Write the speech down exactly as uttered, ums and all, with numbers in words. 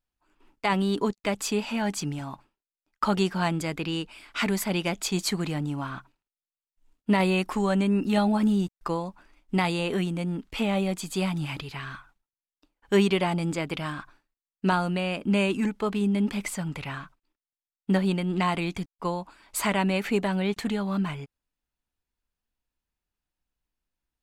땅이 옷같이 헤어지며 거기 거한 자들이 하루살이같이 죽으려니와 나의 구원은 영원히 있고 나의 의는 패하여지지 아니하리라. 의를 아는 자들아, 마음에 내 율법이 있는 백성들아, 너희는 나를 듣고 사람의 회방을 두려워 말라.